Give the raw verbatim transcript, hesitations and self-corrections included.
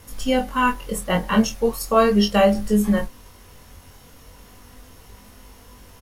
Tierpark ist ein anspruchsvoll gestaltetes